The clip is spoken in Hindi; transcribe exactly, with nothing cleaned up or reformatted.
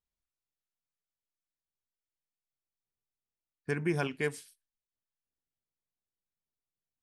फिर भी हल्के।